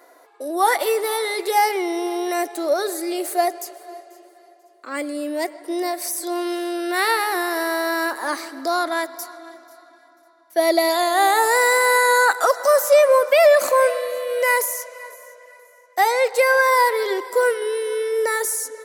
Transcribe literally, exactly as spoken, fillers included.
وإذا الجنة أزلفت علمت نفس ما أحضرت فلا أقسم بالخنس الجوار الكنس